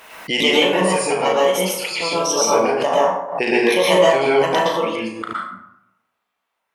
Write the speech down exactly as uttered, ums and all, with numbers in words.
Il est menacé par la destruction de son habitat, et les créateurs de la patrouille.